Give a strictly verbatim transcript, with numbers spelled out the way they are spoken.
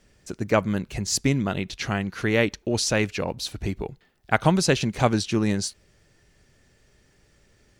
that the government can spend money to try and create or save jobs for people. Our conversation covers Julian's